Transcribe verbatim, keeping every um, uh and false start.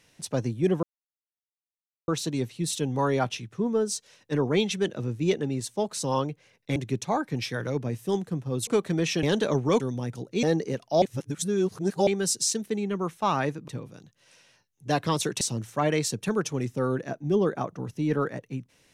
by the University of Houston Mariachi Pumas, an arrangement of a Vietnamese folk song, and guitar concerto by film composer Commission and a rotor Michael A. And it all the famous Symphony Number Five Beethoven. That concert is on Friday, September twenty-third at Miller Outdoor Theater at eight.